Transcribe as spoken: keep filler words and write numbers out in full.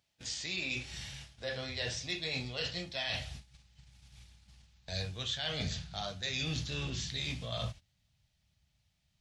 see that we are sleeping, wasting time. And Goswamis, uh, they used to sleep uh,